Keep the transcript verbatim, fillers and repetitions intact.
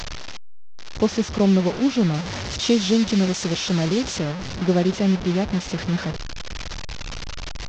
После скромного ужина, в честь Женькиного совершеннолетия, говорить о неприятностях не хотят.